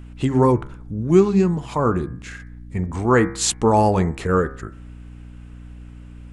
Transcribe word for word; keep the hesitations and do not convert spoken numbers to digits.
He wrote William Hardage in great sprawling character.